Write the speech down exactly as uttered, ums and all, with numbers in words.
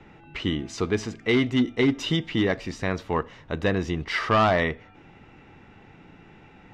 P. So this is A D, A T P actually stands for adenosine tri